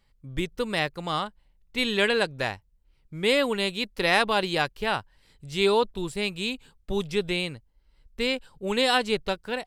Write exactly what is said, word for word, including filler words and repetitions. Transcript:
वित्त मैह्‌कमा ढिल्लड़ लगदा ऐ। में उ'नें गी त्रै बारी आखेआ जे ओह् तुसें गी पुज्ज देन, ते उ'नें अजें तक्कर